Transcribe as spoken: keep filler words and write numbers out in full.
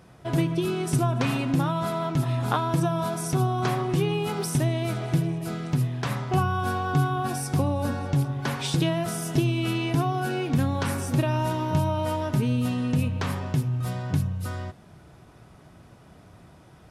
Bytí slavím mám a zasloužím si lásku, štěstí, hojnost, zdraví.